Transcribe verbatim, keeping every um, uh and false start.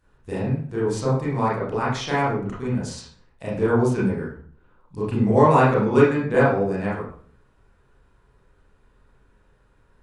Then there was something like a black shadow between us, and there was the nigger, looking more like a malignant devil than ever.